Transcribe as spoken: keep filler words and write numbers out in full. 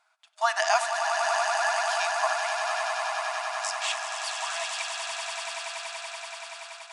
To play the F chord, we're going to keep our main positions. We're going to keep